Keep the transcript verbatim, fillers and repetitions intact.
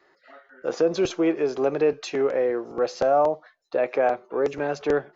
The sensor suite is limited to a Racel, Decca, Bridgemaster,